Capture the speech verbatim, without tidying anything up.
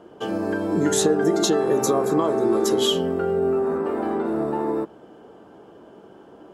Yükseldikçe etrafını aydınlatır.